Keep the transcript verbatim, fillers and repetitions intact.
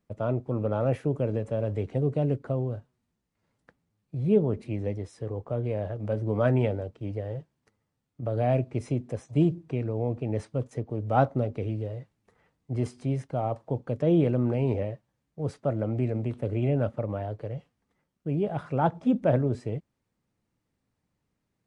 शैतान कुल बनाना शुरू कर देता है, देखें तो क्या लिखा हुआ है। ये वो चीज़ है जिससे रोका गया है। बदगुमानियाँ ना की जाए, बग़ैर किसी तस्दीक के लोगों की निस्बत से कोई बात ना कही जाए। जिस चीज़ का आपको कतई इल्म नहीं है उस पर लंबी लंबी तकरीरें ना फरमाया करें। तो ये अखलाकी पहलू से